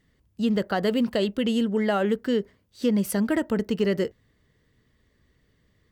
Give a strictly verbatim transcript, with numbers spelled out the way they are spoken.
இந்த கதவின் கைப்பிடியில் உள்ள அழுக்கு என்னை சங்கடப்படுத்துகிறது.